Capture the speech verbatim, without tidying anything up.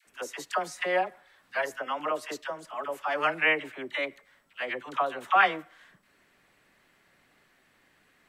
the systems here. That is the number of systems out of five hundred. If you take like a two thousand five,